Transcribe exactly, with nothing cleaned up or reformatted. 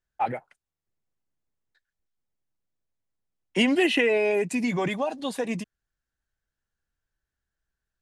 Paga. Invece ti dico, riguardo serie T V,